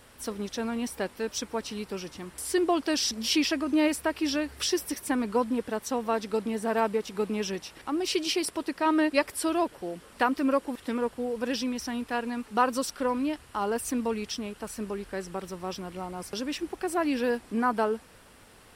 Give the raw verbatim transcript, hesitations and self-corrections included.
Pracownicze, no niestety, przypłacili to życiem. Symbol też dzisiejszego dnia jest taki, że wszyscy chcemy godnie pracować, godnie zarabiać i godnie żyć. A my się dzisiaj spotykamy jak co roku. W tamtym roku, w tym roku w reżimie sanitarnym bardzo skromnie, ale symbolicznie i ta symbolika jest bardzo ważna dla nas, żebyśmy pokazali, że nadal